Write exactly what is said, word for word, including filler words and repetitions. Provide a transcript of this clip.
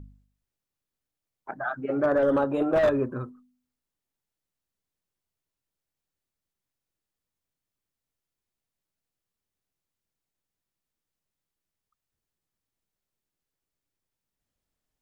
Ada agenda dalam agenda gitu.